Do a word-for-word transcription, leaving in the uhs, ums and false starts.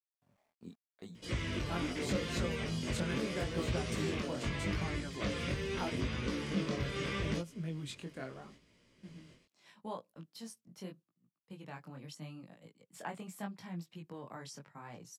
So, so, so I think that goes back to your question too, Connie, of like, how do you, let's, maybe we should kick that around. Mm-hmm. Well, just to piggyback on what you're saying, I think sometimes people are surprised